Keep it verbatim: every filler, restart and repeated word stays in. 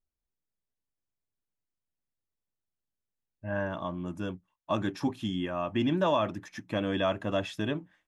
He, anladım. Aga çok iyi ya. Benim de vardı küçükken öyle arkadaşlarım.